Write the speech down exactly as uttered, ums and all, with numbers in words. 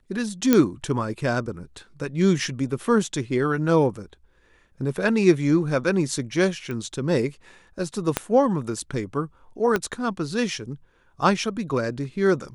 It is due to my cabinet that you should be the first to hear and know of it, and if any of you have any suggestions to make as to the form of this paper or its composition, I shall be glad to hear them.